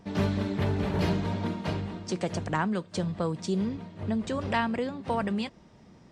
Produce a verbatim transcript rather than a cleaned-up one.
ជាកិច្ចចាប់ផ្ដើមលោកជឹងពៅជីននឹងជួនដើមរឿងព័ត៌មាន